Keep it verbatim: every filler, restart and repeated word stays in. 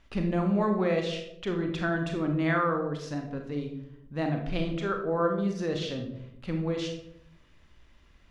can no more wish to return to a narrower sympathy than a painter or a musician can wish